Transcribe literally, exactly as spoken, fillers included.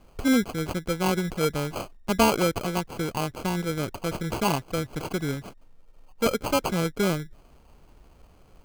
Penises of the writing tables, about which Alexei Alexandrovich was himself very fastidious, were exceptionally good.